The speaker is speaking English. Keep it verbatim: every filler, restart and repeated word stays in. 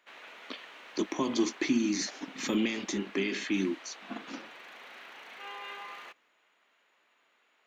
The pods of peas ferment in bare fields.